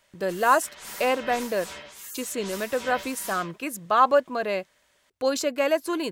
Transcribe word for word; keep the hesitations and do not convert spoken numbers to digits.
The last Airbender ची cinematography सामकीच बाबत मरे, पयशे गेले चुलींत.